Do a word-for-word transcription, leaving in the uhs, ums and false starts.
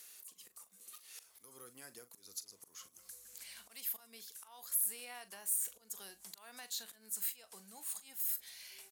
Herzlich willkommen. Доброго дня, дякую за це запрошення. Und ich freue mich auch sehr, dass unsere Dolmetscherin Sophia Onufriev